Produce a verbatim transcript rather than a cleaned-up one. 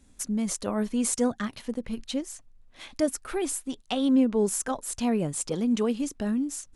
Does Miss Dorothy still act for the pictures? Does Chris, the amiable Scots Terrier, still enjoy his bones?